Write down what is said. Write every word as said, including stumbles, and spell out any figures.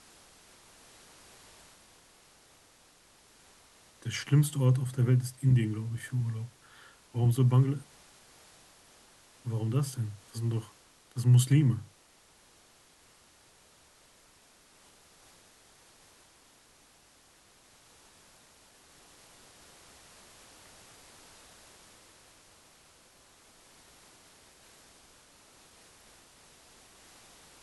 Der schlimmste Ort auf der Welt ist Indien, glaube ich, für Urlaub. Warum soll Bangla Warum das denn? Das sind doch das sind Muslime.